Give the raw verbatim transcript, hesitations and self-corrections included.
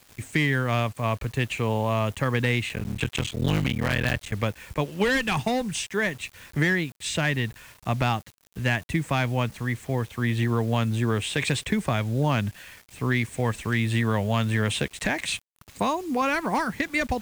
fear of uh, potential uh, termination just, just looming right at you. But but we're in the home stretch. Very excited about that. Two five one, three four three, zero one zero six. That's two five one, three four three, zero one zero six. Text, phone, whatever. Or hit me up on